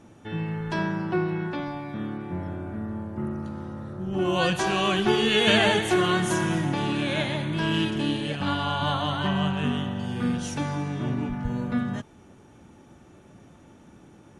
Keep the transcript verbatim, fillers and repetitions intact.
我昼夜常思念你的爱，耶稣。